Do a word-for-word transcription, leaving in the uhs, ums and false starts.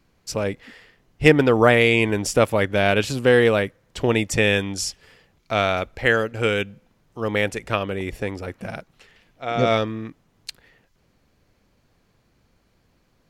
It's like him in the rain and stuff like that. It's just very like twenty tens uh, parenthood, romantic comedy, things like that. Um, yep.